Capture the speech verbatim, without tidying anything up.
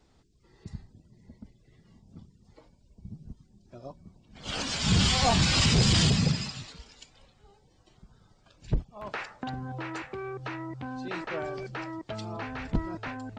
Ja. Oh. Oh. She's grabbing. Oh.